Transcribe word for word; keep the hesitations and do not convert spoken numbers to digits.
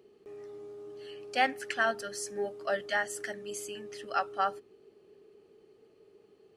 Dense clouds of smoke or dust can be seen through a puff.